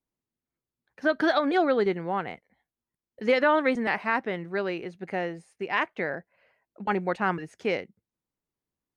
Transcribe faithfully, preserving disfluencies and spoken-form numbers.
Because because O'Neill really didn't want it. The, the only reason that happened really is because the actor wanted more time with his kid.